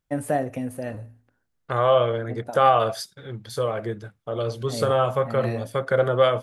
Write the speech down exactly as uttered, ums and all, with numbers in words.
كان سهل كان سهل. اه انا انت. جبتها بس- بسرعة جدا. خلاص بص انا ايوه هفكر آه. هفكر انا بقى